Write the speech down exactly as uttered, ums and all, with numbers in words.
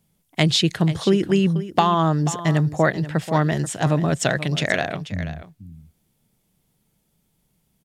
and she completely, and she completely bombs, bombs an important, an important performance, performance of a Mozart, of a Mozart concerto. concerto.